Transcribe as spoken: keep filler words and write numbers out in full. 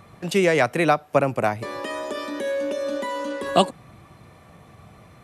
त्यांची या यात्रेला परंपरा आहे.